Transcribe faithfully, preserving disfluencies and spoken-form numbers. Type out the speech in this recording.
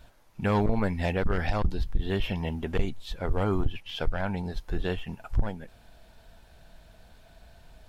No woman had ever held this position, and debates arose surrounding this position appointment.